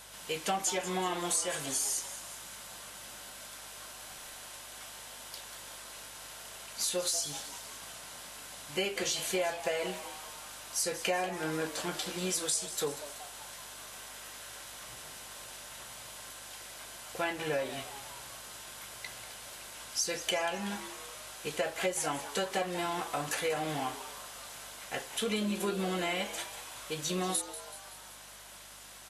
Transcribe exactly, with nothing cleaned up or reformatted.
est entièrement à mon service. Sourcils. Dès que j'y fais appel, ce calme me tranquillise aussitôt. Coin de l'œil. Ce calme est à présent totalement ancré en moi, à tous les niveaux de mon être et dimensions.